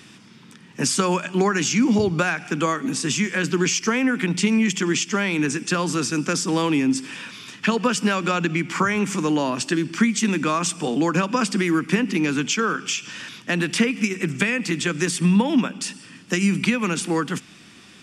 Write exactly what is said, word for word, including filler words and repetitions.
And so, Lord, as you hold back the darkness, as you, as the restrainer continues to restrain, as it tells us in Thessalonians, help us now, God, to be praying for the lost, to be preaching the gospel. Lord, help us to be repenting as a church and to take the advantage of this moment that you've given us, Lord, to